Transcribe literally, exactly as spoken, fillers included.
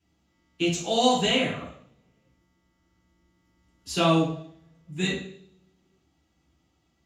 It's all there. So the